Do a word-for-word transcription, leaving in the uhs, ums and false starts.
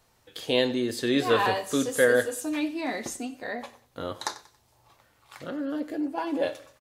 candies. So these yeah, are the food just, fair. It's this one right here, Sneaker. Oh. I don't know, I couldn't find it.